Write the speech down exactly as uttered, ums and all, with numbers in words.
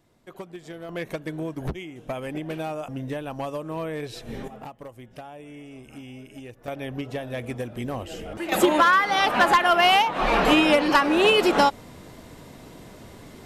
Els condicionaments que han tingut avui per venir a menjar en la moda no és aprofitar i, i, i estar en el mig any aquí del Pinós. El principal és passar-ho bé i els amics i tot.